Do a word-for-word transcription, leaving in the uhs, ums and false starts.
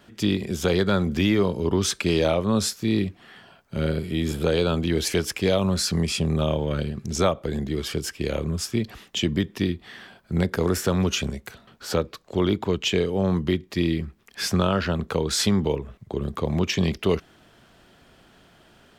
Za jedan dio ruske javnosti i za jedan dio svjetske javnosti, mislim na ovaj zapadni dio svjetske javnosti, će biti neka vrsta mučenika. Sad, koliko će on biti snažan kao simbol, kao mučenik, to